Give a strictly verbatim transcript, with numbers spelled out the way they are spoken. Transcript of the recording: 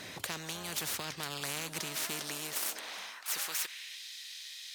o caminho de forma alegre e feliz. Se fosse